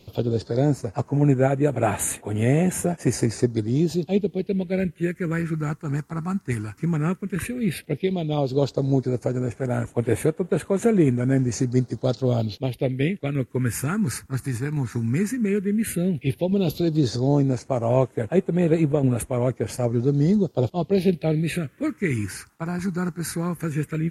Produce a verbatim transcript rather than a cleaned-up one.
Festa da Esperança, a comunidade abrace, conheça, se sensibilize, aí depois tem uma garantia que vai ajudar também para mantê-la. Em Manaus aconteceu isso. Para quem Manaus gosta muito da Festa da Esperança, aconteceu tantas coisas lindas, né, nesses vinte e quatro anos. Mas também, quando começamos, nós fizemos um mês e meio de missão. E fomos nas televisões, nas paróquias. Aí também íamos nas paróquias sábado e domingo para apresentar a missão. Por que isso? Para ajudar o pessoal a fazer esta